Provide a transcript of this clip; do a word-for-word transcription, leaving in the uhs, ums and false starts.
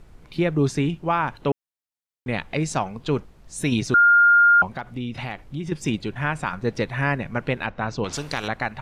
เทียบดูซิว่าตัวเนี่ยไอ้ สองจุดสี่ศูนย์ กับ ดี แท็ก ยี่สิบสี่จุดห้าสาม เจ็ด เจ็ด ห้าเนี่ยมันเป็นอัตราส่วนซึ่งกันและกัน